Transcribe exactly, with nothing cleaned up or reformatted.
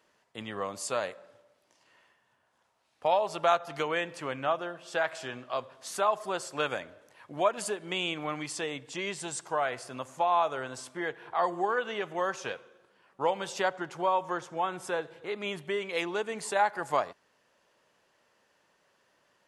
in your own sight. Paul's about to go into another section of selfless living. What does it mean when we say Jesus Christ and the Father and the Spirit are worthy of worship? Romans chapter twelve verse one said it means being a living sacrifice.